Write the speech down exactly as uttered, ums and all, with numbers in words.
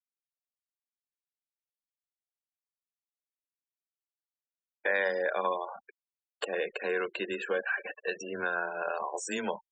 اه آه، كاي- كايروكي دي شوية حاجات قديمة عظيمة.